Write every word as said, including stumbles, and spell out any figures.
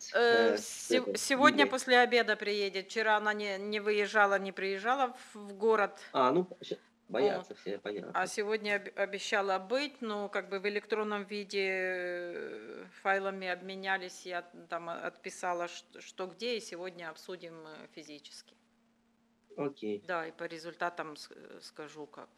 Э, э, се- сегодня Лилия. после обеда приедет. Вчера она не, не выезжала, не приезжала в, в город. А, ну, ща- Вот. боятся все, понятно. А сегодня об- обещала быть, но как бы в электронном виде э, файлами обменялись, я там о- отписала, ш- что где, и сегодня обсудим э, физически. Окей. Да, и по результатам с- э, скажу, как.